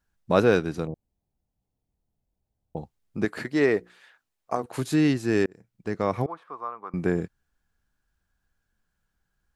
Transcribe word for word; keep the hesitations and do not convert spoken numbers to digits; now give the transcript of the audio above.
맞아야 되잖아. 어. 근데 그게 아 굳이 이제 내가 하고 싶어서 하는 건데